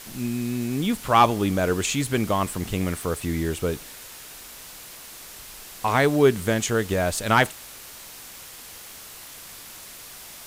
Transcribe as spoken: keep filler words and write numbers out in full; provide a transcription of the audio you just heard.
mm, you've probably met her, but she's been gone from Kingman for a few years. But I would venture a guess, and I've